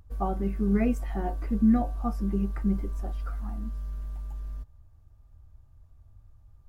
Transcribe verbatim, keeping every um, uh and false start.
The father who raised her could not possibly have committed such crimes.